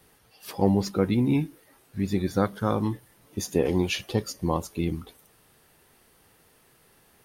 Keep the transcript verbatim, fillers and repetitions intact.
Frau Muscardini, wie Sie gesagt haben, ist der englische Text maßgebend.